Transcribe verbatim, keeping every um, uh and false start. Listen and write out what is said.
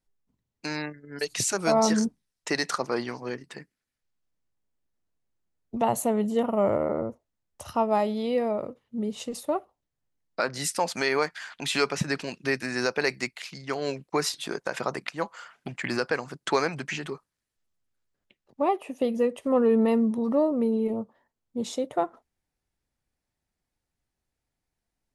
Hmm, mais qu'est-ce que ça veut dire Euh, télétravail en réalité? Bah, ça veut dire euh, travailler, euh, mais chez soi. À distance, mais ouais. Donc si tu dois passer des, con- des, des- des appels avec des clients ou quoi, si tu as affaire à des clients, donc tu les appelles en fait toi-même depuis chez toi. Ouais, tu fais exactement le même boulot, mais, euh, mais chez toi.